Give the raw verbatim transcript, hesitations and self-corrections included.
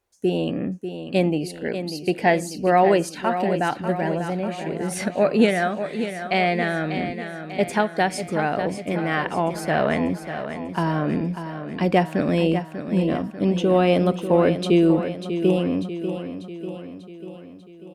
being being in these groups in these, because in, we're because always talking we're always about talking the relevant about issues or you know or, you know and um, and, um it's helped us it's grow helped us in grow that also in that and um, um I definitely, I definitely you know definitely enjoy and look forward to, to being, being